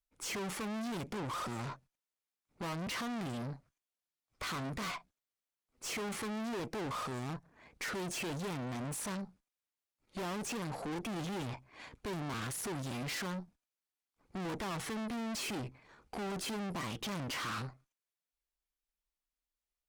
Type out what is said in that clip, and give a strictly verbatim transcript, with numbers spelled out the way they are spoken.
秋风夜渡河，王昌龄。唐代。秋风夜渡河，吹却雁门桑。遥见胡地猎，备马宿严霜。母道分兵去，孤军百战长。